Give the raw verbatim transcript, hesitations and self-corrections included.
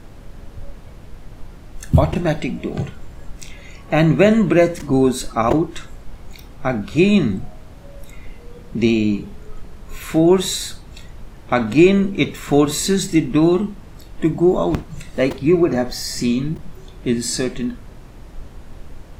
automatic door. And when breath goes out, again the force, again it forces the door to go out, like you would have seen in certain